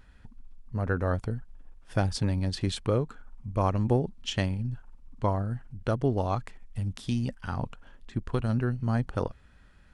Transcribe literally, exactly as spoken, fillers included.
muttered Arthur, fastening as he spoke, bottom bolt, chain, bar, double lock, and key out to put under my pillow.